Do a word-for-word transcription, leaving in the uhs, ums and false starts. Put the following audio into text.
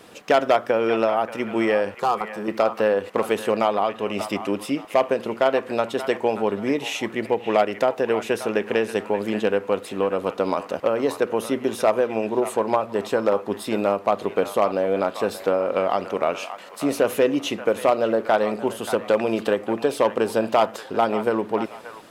chiar dacă îl atribuie ca activitate profesională altor instituții, fapt pentru care prin aceste convorbiri și prin popularitate reușesc să le creeze convingere părților vătămate. Este posibil să avem un grup format de cel puțin patru persoane în acest anturaj. Țin să felicit persoanele care în cursul săptămânii trecute s-au prezentat la nivelul politic